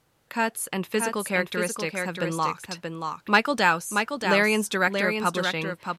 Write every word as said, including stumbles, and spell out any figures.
Cuts and physical, Cuts characteristics, and physical characteristics have been locked. Have been locked. Michael Dowse, Michael Dowse, Larian's director, Larian's of, publishing, director of publishing,